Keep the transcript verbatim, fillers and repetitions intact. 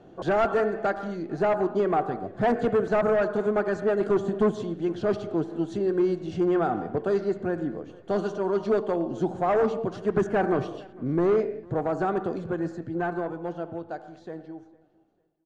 Żaden taki zawód, nie ma tego. Chętnie bym zabrał, ale to wymaga zmiany konstytucji i większości konstytucyjnej my jej dzisiaj nie mamy, bo to jest niesprawiedliwość. To zresztą rodziło tą zuchwałość i poczucie bezkarności. My wprowadzamy tą Izbę Dyscyplinarną, aby można było takich sędziów